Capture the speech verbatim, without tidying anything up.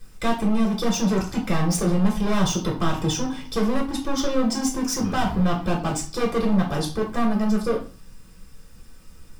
κάτι, μια δικιά σου γιορτή κάνεις, στα γενέθλιά σου, το πάρτι σου και βλέπεις πόσο logistics υπάρχουν, να πάρεις catering, να πάρεις ποτά, να κάνεις αυτό.